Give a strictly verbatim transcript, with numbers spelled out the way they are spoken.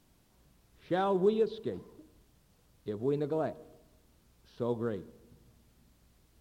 shall we escape if we neglect so great